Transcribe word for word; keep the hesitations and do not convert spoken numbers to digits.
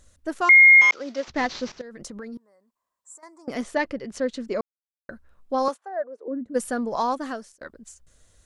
The father immediately dispatched a servant to bring him in, sending a second in search of the overseer, while a third was ordered to assemble all the house servants.